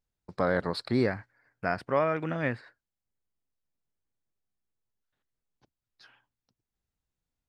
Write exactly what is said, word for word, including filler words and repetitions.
Sopa de rosquilla. ¿La has probado alguna vez?